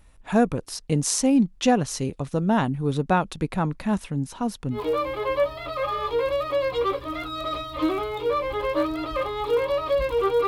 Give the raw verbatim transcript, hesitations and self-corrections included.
Herbert's insane jealousy of the man who was about to become Catherine's husband.